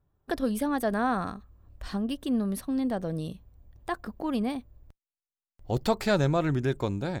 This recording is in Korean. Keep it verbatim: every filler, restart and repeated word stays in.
그러니까 더 이상하잖아. 방귀 낀 놈이 성낸다더니 딱 그 꼴이네. 어떻게 해야 내 말을 믿을 건데?